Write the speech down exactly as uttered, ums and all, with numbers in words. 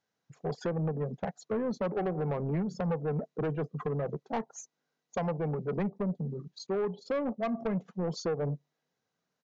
for seven million taxpayers. Not all of them are new. Some of them registered for another tax. Some of them were delinquent and were restored. So one point four seven